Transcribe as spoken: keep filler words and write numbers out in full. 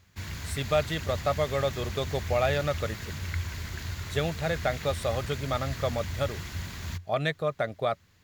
ଶିବାଜୀ ପ୍ରତାପଗଡ଼ ଦୁର୍ଗକୁ ପଳାୟନ କରିଥିଲେ, ଯେଉଁଠାରେ ତାଙ୍କ ସହଯୋଗୀମାନଙ୍କ ମଧ୍ୟରୁ ଅନେକ ତାଙ୍କୁ ଆ